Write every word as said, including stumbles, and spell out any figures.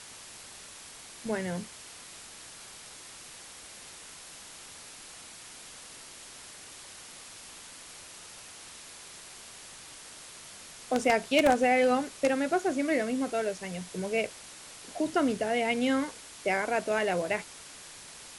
Bueno, o sea, quiero hacer algo, pero me pasa siempre lo mismo todos los años, como que justo a mitad de año te agarra toda la vorágine.